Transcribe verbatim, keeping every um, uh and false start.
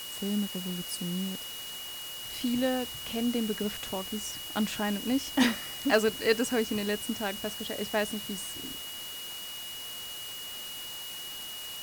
Filme revolutioniert. Viele kennen den Begriff Talkies anscheinend nicht. Also das habe ich in den letzten Tagen festgestellt. Ich weiß nicht, wie es